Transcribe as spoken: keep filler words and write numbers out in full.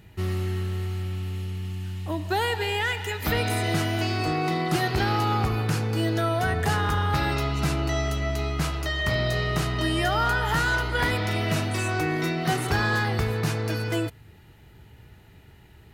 Oh baby, I can fix it. You know, you know I can't. We all have blankets. That's life.